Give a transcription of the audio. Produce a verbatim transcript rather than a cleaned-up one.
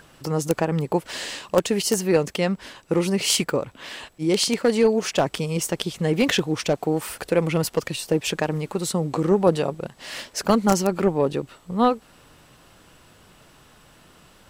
do nas do karmników, oczywiście z wyjątkiem różnych sikor. Jeśli chodzi o łuszczaki, z takich największych łuszczaków, które możemy spotkać tutaj przy karmniku, to są grubodzioby. Skąd nazwa grubodziób? No,